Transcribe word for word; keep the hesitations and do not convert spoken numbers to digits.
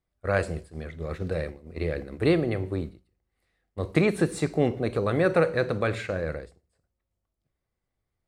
разницы между ожидаемым и реальным временем, выйдете. Но тридцать секунд на километр – это большая разница.